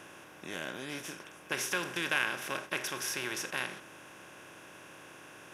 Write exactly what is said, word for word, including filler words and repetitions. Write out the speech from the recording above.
Yeah, they need to. They still do that for Xbox Series X.